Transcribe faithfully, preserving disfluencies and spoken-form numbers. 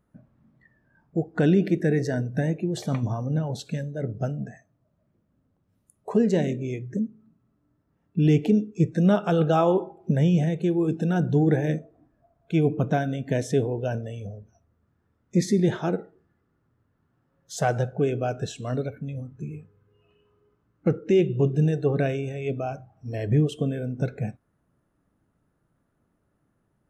वो कली की तरह जानता है कि वो संभावना उसके अंदर बंद है, खुल जाएगी एक दिन, लेकिन इतना अलगाव नहीं है कि वो इतना दूर है कि वो पता नहीं कैसे होगा, नहीं होगा। इसीलिए हर साधक को ये बात स्मरण रखनी होती है। प्रत्येक बुद्ध ने दोहराई है ये बात, मैं भी उसको निरंतर कहता